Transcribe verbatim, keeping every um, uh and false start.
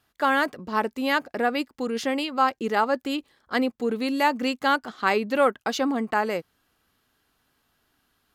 काळांत भारतीयांक रवीकपुरुषणी वा इरावती आनी पुर्विल्ल्या ग्रीकांक हायद्रोट अशें म्हण्टाले.